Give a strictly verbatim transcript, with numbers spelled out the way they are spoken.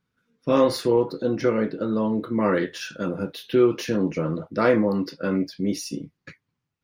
Farnsworth enjoyed a long marriage and had two children, Diamond and Missy.